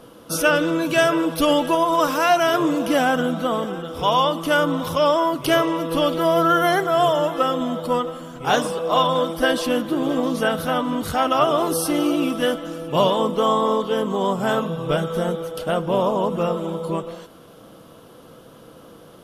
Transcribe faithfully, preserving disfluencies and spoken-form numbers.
سنگم تو گوهرم گردان، خاکم خاکم تو در نابم کن، از آتش دوزخم خلاصیده، با داغ محبتت کبابم کن.